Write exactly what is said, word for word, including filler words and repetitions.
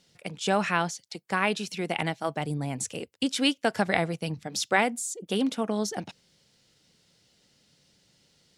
and Joe House to guide you through the N F L betting landscape. Each week, they'll cover everything from spreads, game totals, and